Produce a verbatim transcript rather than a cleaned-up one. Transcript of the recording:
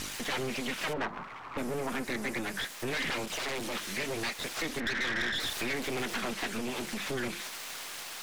jàmm ci jëf sama bopp te bu ñu waxante dëgg nag la xew ci ay bos gën nag ci ci digg ngeen ci mën a taxaw seetlu mu ëpp fulla